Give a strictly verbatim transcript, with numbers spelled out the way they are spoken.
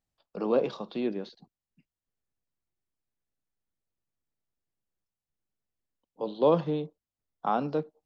روائي خطير يا اسطى. والله عندك